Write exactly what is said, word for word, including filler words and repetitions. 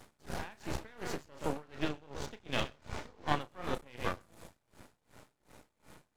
actually fairly successful where they did a little sticky note on the front of the paper.